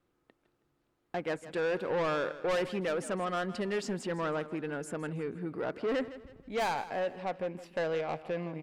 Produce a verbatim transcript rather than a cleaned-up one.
I guess, dirt, or or if you know someone on Tinder, since you're more likely to know someone who, who grew up here? Yeah, it happens fairly often. We